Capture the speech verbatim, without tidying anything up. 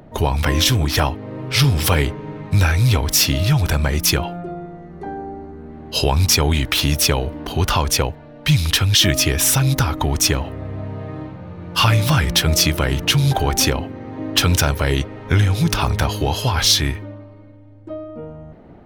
广为入药入味难有其右的美酒。黄酒与啤酒、葡萄酒并称世界三大古酒，海外称其为中国酒，称赞为流淌的活化石。